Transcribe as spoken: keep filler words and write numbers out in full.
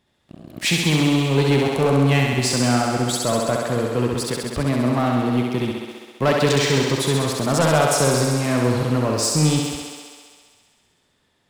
Všichni mý lidi okolo mě, když jsem já vyrůstal, tak byli prostě úplně normální lidi, kteří v létě řešili to, co jim roste na zahrádce, v zimě odhrnovali sníh.